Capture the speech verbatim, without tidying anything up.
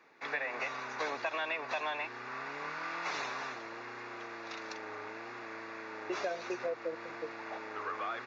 पे रहेंगे, कोई उतरना नहीं उतरना नहीं। ठीक है,